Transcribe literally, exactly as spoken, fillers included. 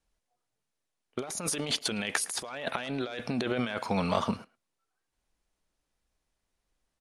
Lassen Sie mich zunächst zwei einleitende Bemerkungen machen.